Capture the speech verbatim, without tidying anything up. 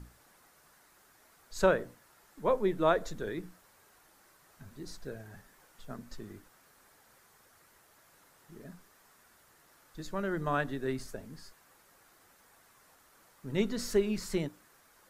So, what we'd like to do, I'll just uh, jump to here. Just want to remind you these things. We need to see sin